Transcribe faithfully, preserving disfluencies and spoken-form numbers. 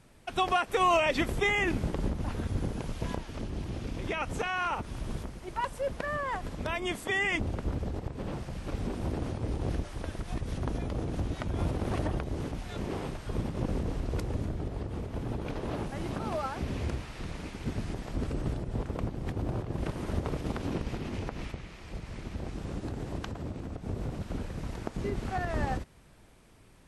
Ton bateau, hein, je filme. Regarde ça. Il va super. Magnifique. Il est beau, hein. Super.